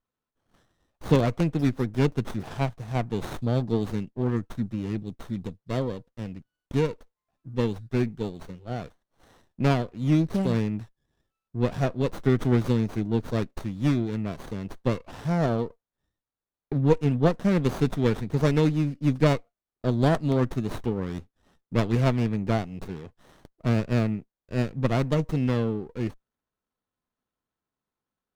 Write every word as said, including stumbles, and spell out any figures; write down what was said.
So I think that we forget that you have to have those small goals in order to be able to develop and get those big goals in life. Now, you explained what how, what spiritual resiliency looks like to you in that sense, but how, what in what kind of a situation, because I know you, you've got a lot more to the story that we haven't even gotten to, uh, and, and but I'd like to know if